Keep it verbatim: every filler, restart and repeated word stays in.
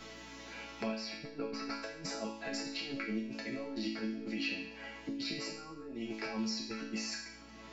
was the existence of as a champion in technological innovation, which is now learning comes with risk.